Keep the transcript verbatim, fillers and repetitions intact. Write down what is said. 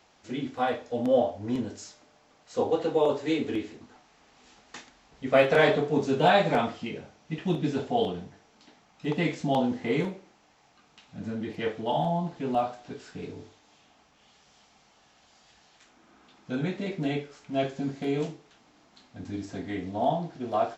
three, five or more minutes. So what about wave briefing? If I try to put the diagram here, it would be the following. We take small inhale, and then we have long, relaxed exhale. Then we take next, next inhale, and there is again long, relaxed